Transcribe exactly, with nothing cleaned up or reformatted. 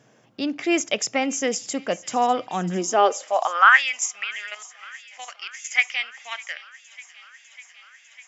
Increased expenses took a toll on results for Alliance Minerals for its second quarter.